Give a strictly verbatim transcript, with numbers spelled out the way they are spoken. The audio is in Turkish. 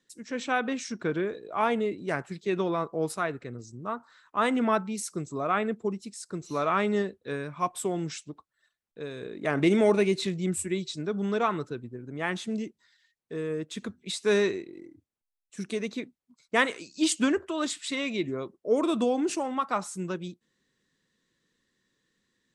üç aşağı beş yukarı aynı, yani Türkiye'de olan olsaydık en azından aynı maddi sıkıntılar, aynı politik sıkıntılar, aynı e, hapsolmuşluk. E, yani benim orada geçirdiğim süre içinde bunları anlatabilirdim. Yani şimdi e, çıkıp işte Türkiye'deki, yani iş dönüp dolaşıp şeye geliyor. Orada doğmuş olmak aslında bir